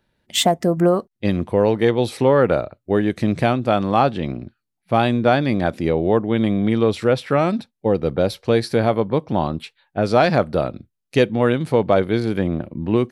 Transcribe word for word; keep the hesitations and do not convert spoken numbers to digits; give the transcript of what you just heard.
Chateau Bleu. In Coral Gables, Florida, where you can count on lodging, fine dining at the award-winning Milos restaurant, or the best place to have a book launch, as I have done. Get more info by visiting blue